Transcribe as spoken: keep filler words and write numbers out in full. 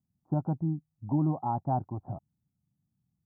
चकती गोलो आकारको छ।